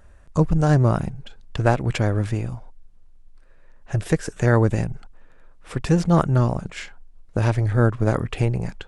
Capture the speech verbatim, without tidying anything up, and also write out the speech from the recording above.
Open thy mind to that which I reveal, and fix it there within, for 'tis not knowledge, the having heard without retaining it,